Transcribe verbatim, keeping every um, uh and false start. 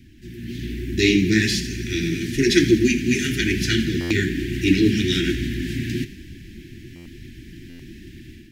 They invest, uh, for example, we, we have an example here in Old Havana.